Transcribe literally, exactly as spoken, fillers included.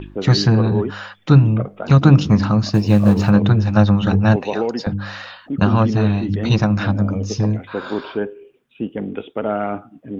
就是炖要炖挺长时间的，才能炖成那种软烂的样子，然后再配上它那个汁。